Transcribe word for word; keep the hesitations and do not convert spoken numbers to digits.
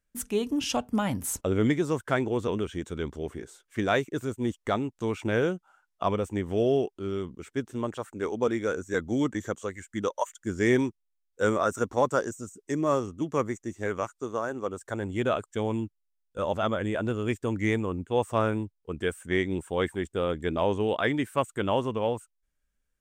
gegen Schott Mainz. Also für mich ist das kein großer Unterschied zu den Profis. Vielleicht ist es nicht ganz so schnell, aber das Niveau äh, Spitzenmannschaften der Oberliga ist sehr gut. Ich habe solche Spiele oft gesehen. Äh, als Reporter ist es immer super wichtig, hellwach zu sein, weil es kann in jeder Aktion äh, auf einmal in die andere Richtung gehen und ein Tor fallen. Und deswegen freue ich mich da genauso, eigentlich fast genauso drauf,